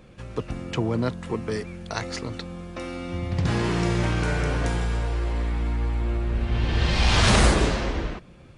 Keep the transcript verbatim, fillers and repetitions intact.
but to win it would be excellent.